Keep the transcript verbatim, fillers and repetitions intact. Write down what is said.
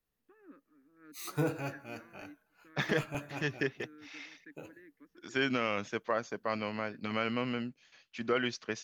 Ah, heu, tu vois, c'est bien, il faut quand même s'excuser de devant ses collègues. Moi, ça, c'est C'est bien. non, c'est pas, c'est pas normal. Normalement, même, tu dois le stresser